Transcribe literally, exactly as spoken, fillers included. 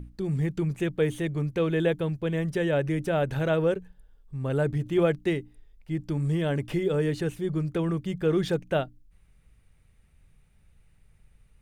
तुम्ही तुमचे पैसे गुंतवलेल्या कंपन्यांच्या यादीच्या आधारावर, मला भीती वाटते की तुम्ही आणखी अयशस्वी गुंतवणुकी करू शकता.